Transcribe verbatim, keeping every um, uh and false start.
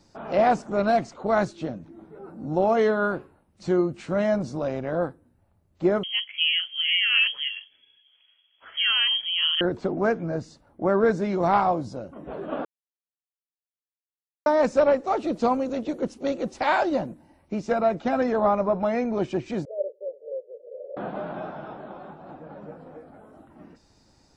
Ask the next question. Lawyer to translator. Give to witness. Where is he, Hause? I said, I thought you told me that you could speak Italian. He said, I can, Your Honor, but my English is she's